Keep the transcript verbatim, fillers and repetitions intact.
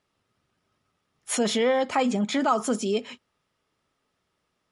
此时他已经知道自己